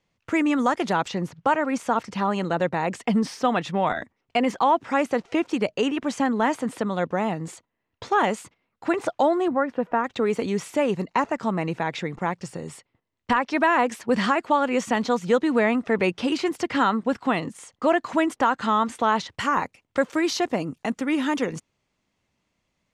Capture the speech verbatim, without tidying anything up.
premium luggage options, buttery soft Italian leather bags, and so much more. And is all priced at fifty to eighty percent less than similar brands. Plus, Quince only works with factories that use safe and ethical manufacturing practices. Pack your bags with high-quality essentials you'll be wearing for vacations to come with Quince. Go to quince.com slash pack for free shipping and three hundred